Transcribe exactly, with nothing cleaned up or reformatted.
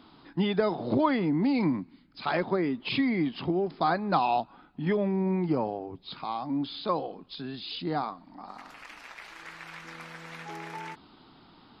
你的慧命才会去除烦恼，拥有长寿之相啊！